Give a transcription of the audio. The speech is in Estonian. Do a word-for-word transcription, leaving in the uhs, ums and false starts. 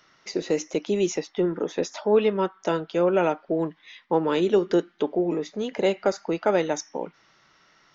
Väiksusest ja kivisest ümbrusest hoolimata on Gjola laguun oma ilu tõttu kuulus nii Kreekas kui ka väljaspool.